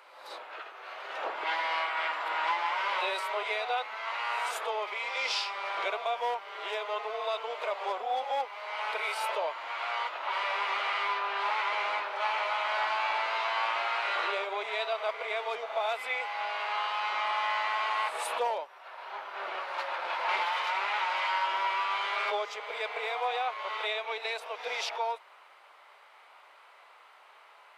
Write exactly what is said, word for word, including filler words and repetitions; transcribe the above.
Desno jedan, sto vidiš, grbavo, lijevo nula, nutra po rubu, tristo. Lijevo jedan na prijevoju, pazi, sto. Koči prije prijevoja, prijevoj desno tri škol.